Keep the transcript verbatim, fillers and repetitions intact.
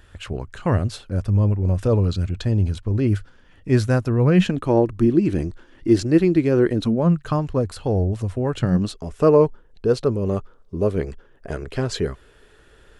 actual occurrence at the moment when Othello is entertaining his belief, is that the relation called believing is knitting together into one complex whole the four terms Othello, Desdemona, loving, and Cassio.